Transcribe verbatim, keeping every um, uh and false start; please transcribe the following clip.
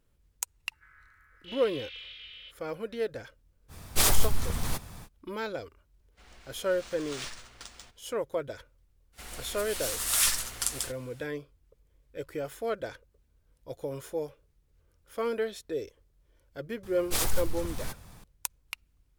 Bronya, fa ahode da. Asofo, Malam, Asori Pani, Sorokoda, Asori Dan, Nkramodan, Ekuafo da, Okonfo, Founders Day, Abibrem Nkabom da.